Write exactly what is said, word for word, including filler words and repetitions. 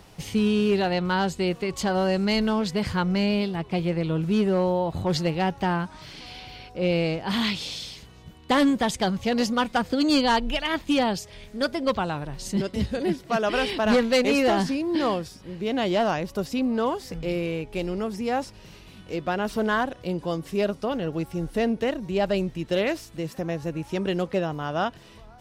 Decir, además de Te he echado de menos, Déjame, La calle del olvido, Ojos de gata, eh, ay, tantas canciones. Marta Zúñiga, gracias. No tengo palabras. No tienes palabras para Bienvenida. Estos himnos, bien hallada, estos himnos eh, que en unos días eh, van a sonar en concierto en el Wizzing Center, día veintitrés de este mes de diciembre, no queda nada.